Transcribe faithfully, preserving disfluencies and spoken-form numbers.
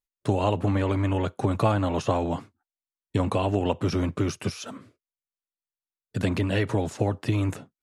Tuo albumi oli minulle kuin kainalosauva, jonka avulla pysyin pystyssä. Etenkin April fourteenth